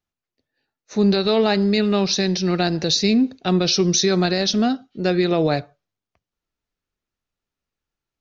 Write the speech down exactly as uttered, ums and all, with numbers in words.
Fundador l'any mil nou-cents noranta-cinc amb Assumpció Maresma de VilaWeb.